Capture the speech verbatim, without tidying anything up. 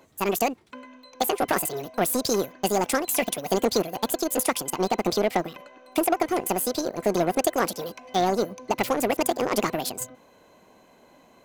that understood? A central processing unit, or C P U, is the electronic circuitry within a computer that executes instructions that make up a computer program. Principal components of a C P U include the arithmetic logic unit, A L U, that performs arithmetic and logic operations.